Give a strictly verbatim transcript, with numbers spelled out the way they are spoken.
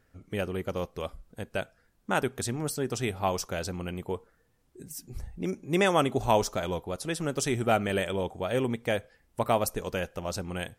mitä tuli katsottua. Että mä tykkäsin, mun mielestä se oli tosi hauska ja semmoinen niinku, nimenomaan niinku hauska elokuva. Et se oli semmoinen tosi hyvä meille elokuva, ei ollut mikään vakavasti otettava semmoinen